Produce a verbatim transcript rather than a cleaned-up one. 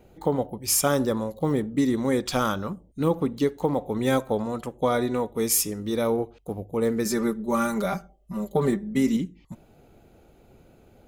ekkomo ku bisanja mu nkumi bbiri mu etaano n'okujja ekkomo ku myaka omuntu kw'alina okwesimbirawo ku bukulembeze bw'eggwanga mu nkumi bbiri